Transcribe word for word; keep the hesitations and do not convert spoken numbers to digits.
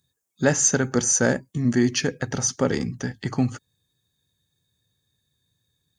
L'essere per sé, invece, è trasparente e conferma